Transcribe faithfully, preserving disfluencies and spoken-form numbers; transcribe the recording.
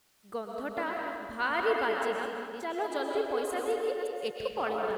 ଗନ୍ଧଟା ଭାରି ବାଜିଲା। ଚାଲ ଜଲ୍ଦି ପଇସା ଦେଇକି ଏଠୁ ପଳେଇବା।